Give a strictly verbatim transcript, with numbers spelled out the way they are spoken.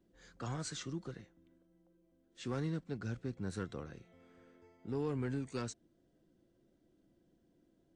कहां से शुरू करें? शिवानी ने अपने घर पे एक नजर दौड़ाई। Lower middle class